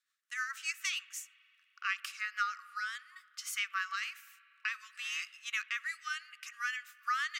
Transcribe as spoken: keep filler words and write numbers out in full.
There are a few things. I cannot run to save my life. I will be, you know, everyone can run and run